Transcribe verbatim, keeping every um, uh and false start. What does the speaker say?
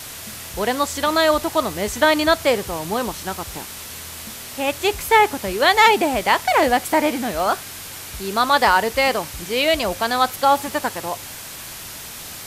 俺の知らない男の飯代になっているとは思いもしなかったよ。ケチくさいこと言わないで。だから浮気されるのよ。今まである程度自由にお金は使わせてたけど、